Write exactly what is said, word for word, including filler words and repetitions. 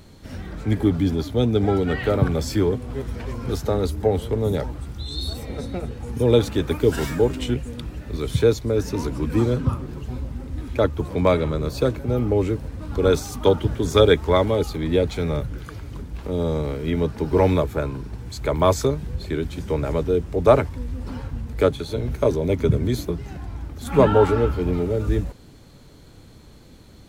Никой бизнесмен не мога да накарам на сила да стане спонсор на някой. Но Левски е такъв отбор, че за шест месеца, за година, както помагаме навсякъде, може през тотото за реклама, се видя, че на, а, имат огромна фенска маса, си речи, то няма да е подарък. Така че съм им казал, нека да мислят, с това можем в един момент да им